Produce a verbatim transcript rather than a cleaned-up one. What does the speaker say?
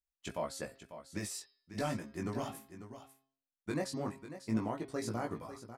Jafar said. This diamond in the rough. The next morning, in the marketplace of Agrabah,